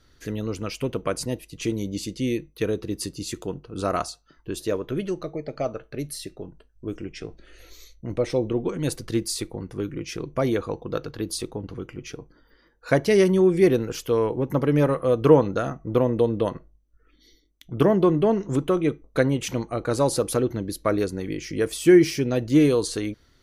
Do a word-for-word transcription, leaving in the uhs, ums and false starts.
Если мне нужно что-то подснять в течение десяти-тридцати секунд за раз. То есть я вот увидел какой-то кадр, тридцать секунд, выключил. Пошел в другое место, тридцать секунд, выключил. Поехал куда-то, тридцать секунд, выключил. Хотя я не уверен, что... Вот, например, дрон, да? Дрон-дон-дон. Дрон-дон-дон в итоге в конечном оказался абсолютно бесполезной вещью. Я все еще надеялся и